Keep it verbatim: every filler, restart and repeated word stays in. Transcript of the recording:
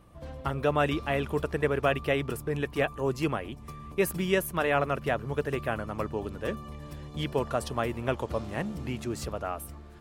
Angamaly അയൽക്കൂട്ടത്തിന്റെ പരിപാടിക്കായി ബ്രിസ്ബനിലെത്തിയ റോജിയുമായി S B S Malayalam നടത്തിയ അഭിമുഖത്തിലേക്കാണ് നമ്മൾ പോകുന്നത്. ഈ പോഡ്കാസ്റ്റുമായി നിങ്ങൾക്കൊപ്പം ഞാൻ ദിജു ശിവദാസ്.